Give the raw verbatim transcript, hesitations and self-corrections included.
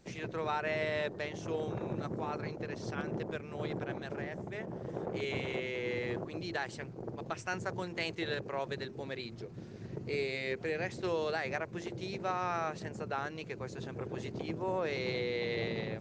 riusciti a trovare penso una quadra interessante per noi e per M R F, e quindi dai, siamo abbastanza contenti delle prove del pomeriggio. E per il resto dai, gara positiva, senza danni, che questo è sempre positivo, e